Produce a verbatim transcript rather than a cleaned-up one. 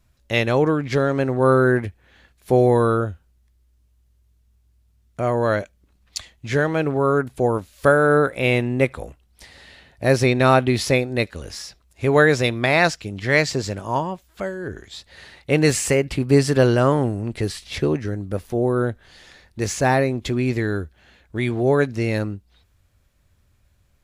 an older German word for, or German word for fur and nickel, as a nod to Saint Nicholas. He wears a mask and dresses in all furs, and is said to visit alone because children, before deciding to either reward them